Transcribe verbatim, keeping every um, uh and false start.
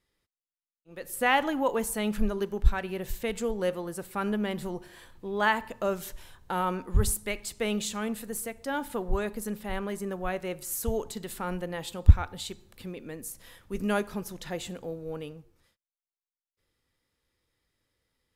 But sadly, what we're seeing from the Liberal Party at a federal level is a fundamental lack of um, respect being shown for the sector, for workers and families, in the way they've sought to defund the national partnership commitments with no consultation or warning.